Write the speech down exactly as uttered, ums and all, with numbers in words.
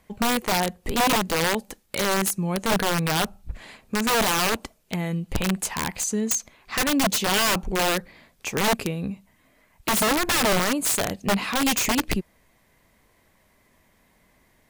me that being an adult is more than growing up, moving out, and paying taxes, having a job, or drinking. It's all about a mindset and how you treat people.